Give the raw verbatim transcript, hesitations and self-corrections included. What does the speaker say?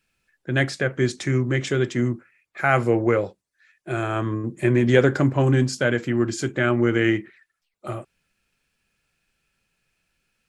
The next step is to make sure that you have a will. Um, and then the other components that if you were to sit down with a uh,